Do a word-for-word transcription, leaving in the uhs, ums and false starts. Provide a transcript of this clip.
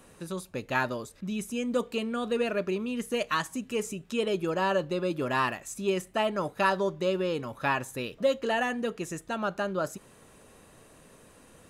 esos pecados, diciendo que no debe reprimirse, así que si quiere llorar debe llorar, si está enojado debe enojarse, declarando que se está matando así